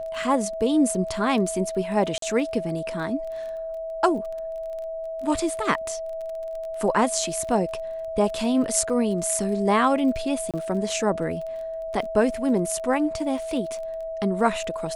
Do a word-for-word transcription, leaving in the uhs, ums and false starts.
has been some time since we heard a shriek of any kind. Oh, what is that?" For as she spoke, there came a scream so loud and piercing from the shrubbery that both women sprang to their feet and rushed across